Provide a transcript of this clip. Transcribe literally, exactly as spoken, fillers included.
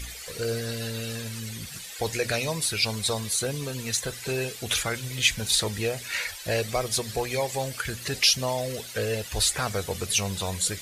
podlegający rządzącym, niestety utrwaliliśmy w sobie bardzo bojową, krytyczną postawę wobec rządzących